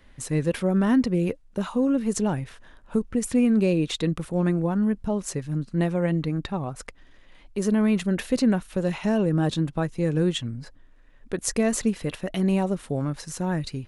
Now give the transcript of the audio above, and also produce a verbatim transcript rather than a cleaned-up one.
So that for a man to be, the whole of his life, hopelessly engaged in performing one repulsive and never-ending task, is an arrangement fit enough for the hell imagined by theologians, but scarcely fit for any other form of society.